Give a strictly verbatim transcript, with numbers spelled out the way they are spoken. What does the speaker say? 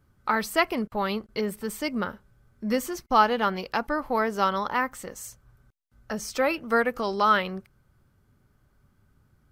Our second point is the sigma. This is plotted on the upper horizontal axis. A straight vertical line